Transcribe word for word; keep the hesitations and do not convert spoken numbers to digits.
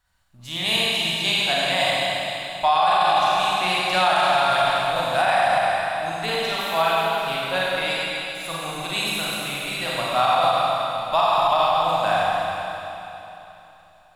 जिने चीजें कन्नै पाल किश्ती ते जहाज दा गठन होंदा है उंदे च फर्क खेतर ते समुद्री संस्कृति दे मताबक बक्ख-बक्ख होंदा है।